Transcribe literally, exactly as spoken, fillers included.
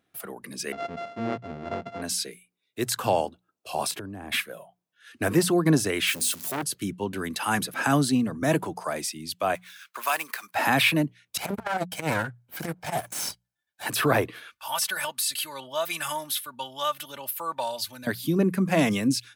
organization in Tennessee. It's called Poster Nashville. Now, this organization supports people during times of housing or medical crises by providing compassionate, temporary care for their pets. That's right. Poster helps secure loving homes for beloved little furballs when their human companions